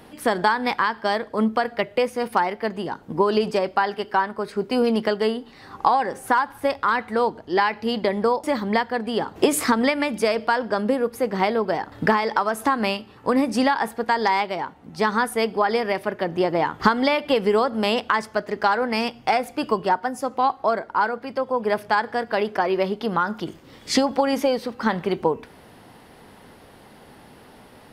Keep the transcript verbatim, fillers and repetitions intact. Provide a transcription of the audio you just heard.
सरदार ने आकर उन पर कट्टे से फायर कर दिया। गोली जयपाल के कान को छूती हुई निकल गई और सात से आठ लोग लाठी डंडों से हमला कर दिया। इस हमले में जयपाल गंभीर रूप से घायल हो गया। घायल अवस्था में उन्हें जिला अस्पताल लाया गया, जहां से ग्वालियर रेफर कर दिया गया। हमले के विरोध में आज पत्रकारों ने एसपी को ज्ञापन सौंपा और आरोपितों को गिरफ्तार कर कड़ी कार्यवाही की मांग की। शिवपुरी से यूसुफ खान की रिपोर्ट।